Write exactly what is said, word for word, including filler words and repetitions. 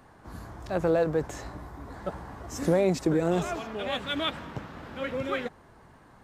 That's a little bit strange, to be honest.